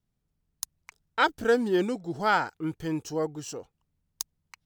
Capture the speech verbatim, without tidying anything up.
Aprɛ mmienu gu hɔ a mpentoa gu so.